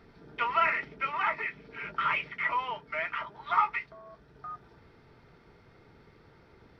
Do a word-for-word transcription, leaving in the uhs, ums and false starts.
The lettuce, the lettuce! Ice cold, man. I love it.